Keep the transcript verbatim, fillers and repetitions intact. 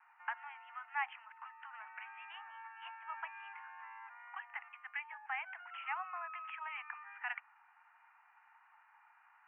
Одно из его значимых скульптурных произведений есть в апатитах. Скульптор изобразил поэта кучерявым молодым человеком с характеристикой